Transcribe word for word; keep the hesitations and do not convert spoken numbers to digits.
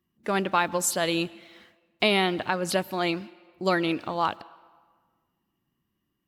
going to Bible study, and I was definitely learning a lot.